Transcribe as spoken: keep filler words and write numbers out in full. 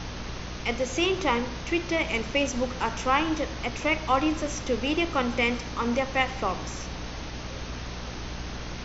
At the same time, Twitter and Facebook are trying to attract audiences to video content on their platforms.